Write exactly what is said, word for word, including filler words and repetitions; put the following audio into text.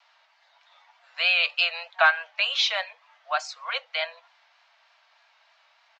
The incantation was written